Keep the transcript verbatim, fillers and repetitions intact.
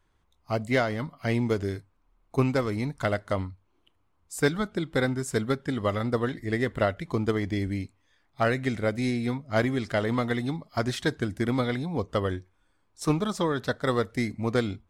அத்தியாயம் ஐம்பது. குந்தவையின் கலக்கம். செல்வத்தில் பிறந்து செல்வத்தில் வளர்ந்தவள் இளைய பிராட்டி குந்தவை தேவி. அழகில் ரதியையும் அறிவில் கலைமகளையும் அதிர்ஷ்டத்தில் திருமகளையும் ஒத்தவள். சுந்தர சோழ சக்கரவர்த்தி முதல்